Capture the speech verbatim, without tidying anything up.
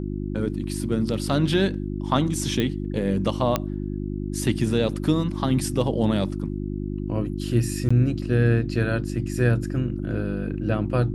Evet, ikisi benzer. Sence hangisi şey e, daha sekize yatkın, hangisi daha ona yatkın? Abi kesinlikle Gerrard sekize yatkın. E, Lampard